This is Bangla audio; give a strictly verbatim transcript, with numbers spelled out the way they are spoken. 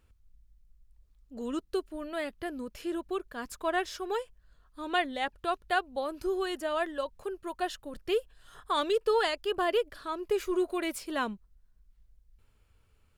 গুরুত্বপূর্ণ একটা নথির ওপর কাজ করার সময় আমার ল্যাপটপটা বন্ধ হয়ে যাওয়ার লক্ষণ প্রকাশ করতেই আমি তো একেবারে ঘামতে শুরু করেছিলাম।